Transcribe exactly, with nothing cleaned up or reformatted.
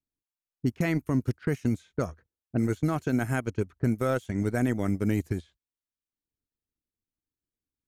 He came from patrician stock and was not in the habit of conversing with anyone beneath his